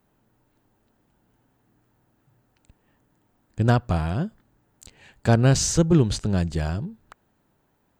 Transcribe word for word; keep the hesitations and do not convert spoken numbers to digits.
Kenapa? Karena sebelum setengah jam,